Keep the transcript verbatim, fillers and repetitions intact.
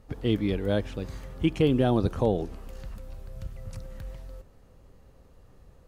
aviator actually. He came down with a cold.